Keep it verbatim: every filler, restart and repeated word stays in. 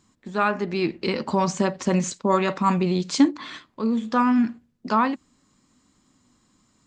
Güzel de bir e, konsept hani spor yapan biri için. O yüzden galiba